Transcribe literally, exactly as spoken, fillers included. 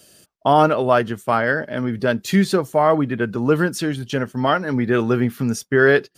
on Elijah Fire, and we've done two so far. We did a Deliverance series with Jennifer Martin, and we did a Living from the Spirit